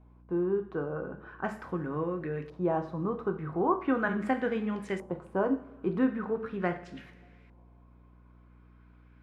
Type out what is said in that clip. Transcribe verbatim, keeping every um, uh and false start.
thérapeute, euh, astrologue, euh, qui a son autre bureau. Puis on a une salle de réunion de seize personnes et deux bureaux privatifs.